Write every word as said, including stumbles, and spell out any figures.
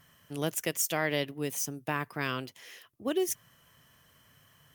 Let's get started with some background. What is